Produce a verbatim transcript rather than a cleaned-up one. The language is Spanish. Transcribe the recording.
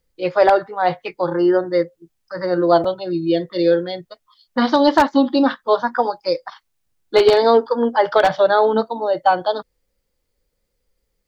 eh, fue la última vez que corrí donde, pues en el lugar donde vivía anteriormente. Entonces son esas últimas cosas como que ah, le lleven al, como al corazón a uno como de tanta